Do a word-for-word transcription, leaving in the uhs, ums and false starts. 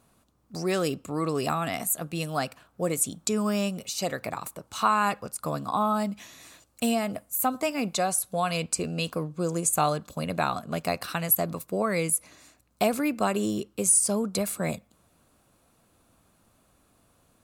really brutally honest of being like, what is he doing? Shit, or get off the pot. What's going on? And something I just wanted to make a really solid point about, like I kind of said before, is everybody is so different.